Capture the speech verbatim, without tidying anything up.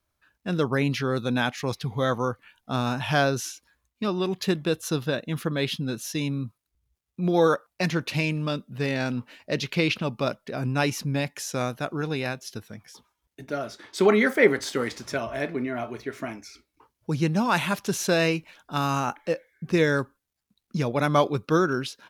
and the ranger or the naturalist or whoever uh, has, you know, little tidbits of uh, information that seem more entertainment than educational, but a nice mix uh, that really adds to things. It does. So what are your favorite stories to tell, Ed, when you're out with your friends? Well, you know, I have to say uh, they're, you know, when I'm out with birders,